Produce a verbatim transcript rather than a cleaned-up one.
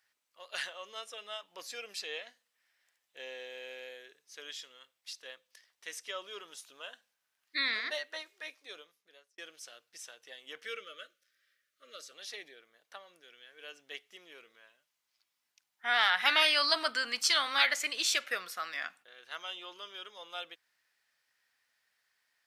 Ondan sonra basıyorum şeye. Ee, söyle şunu. İşte tezki alıyorum üstüme. Be- be- bekliyorum biraz. Yarım saat, bir saat yani yapıyorum hemen. Ondan sonra şey diyorum ya. Tamam diyorum ya. Biraz bekleyeyim diyorum ya. Ha, hemen yollamadığın için onlar da seni iş yapıyor mu sanıyor? Evet, hemen yollamıyorum. Onlar beni